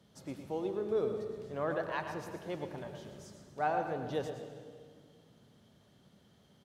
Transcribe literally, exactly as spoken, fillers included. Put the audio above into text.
must be fully removed in order to access the cable connections, rather than just